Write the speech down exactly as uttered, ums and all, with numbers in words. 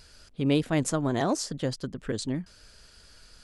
He may find someone else, suggested the prisoner.